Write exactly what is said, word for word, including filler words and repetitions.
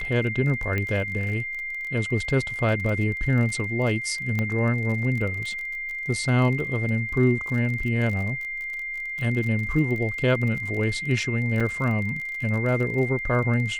had a dinner party that day, as was testified by the appearance of lights in the drawing-room windows, the sound of an improved grand piano, and an improvable cabinet voice issuing therefrom in a rather overpowering